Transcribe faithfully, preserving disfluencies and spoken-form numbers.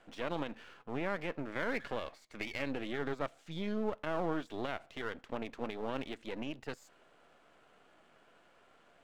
Gentlemen, we are getting very close to the end of the year. There's a few hours left here in twenty twenty-one. If you need to